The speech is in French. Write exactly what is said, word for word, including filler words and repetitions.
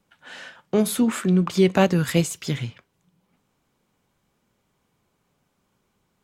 On souffle, n'oubliez pas de respirer.